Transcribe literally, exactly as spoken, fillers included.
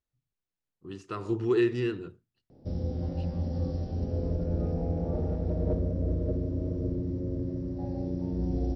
Oui, c'est un robot alien.